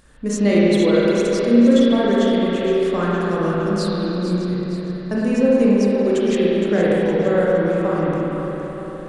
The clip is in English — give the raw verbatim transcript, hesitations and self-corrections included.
Miss Navy's work is distinguished by rich imagery, fine colour, and sweet music, and these are things for which we should be grateful wherever we find them.